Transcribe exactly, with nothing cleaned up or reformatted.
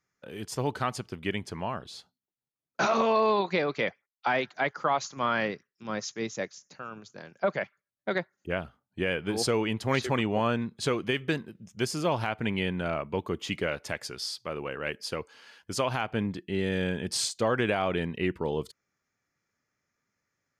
It's the whole concept of getting to Mars. Oh, okay, okay. I I crossed my my SpaceX terms then. Okay, okay. Yeah, yeah. Cool. So in twenty twenty-one, cool. so they've been. This is all happening in uh, Boca Chica, Texas, by the way, right? So this all happened in. It started out in April of